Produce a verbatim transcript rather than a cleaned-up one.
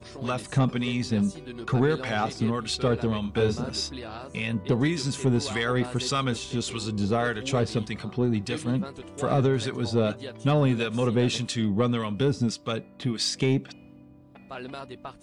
left companies and career paths in order to start their own business. And the reasons for this vary. For some, it just was a desire to try something completely different. For others, it was uh, not only the motivation to run their own business, but to escape.